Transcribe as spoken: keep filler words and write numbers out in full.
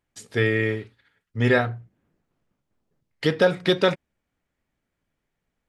Este, mira, ¿qué tal, qué tal